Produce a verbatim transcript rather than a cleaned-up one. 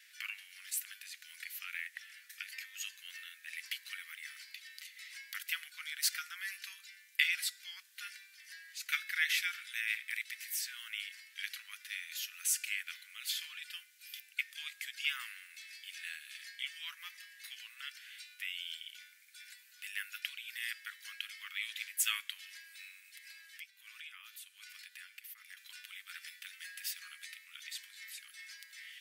però onestamente si può anche fare al chiuso con delle piccole varianti. Partiamo con il riscaldamento. Air Squat, Skull Crusher, le ripetizioni le trovate sulla scheda come al solito, e poi chiudiamo il, il warm up con dei, delle andaturine. Per quanto riguarda, io ho utilizzato un piccolo rialzo, voi potete anche farle a corpo libero eventualmente se non avete nulla a disposizione.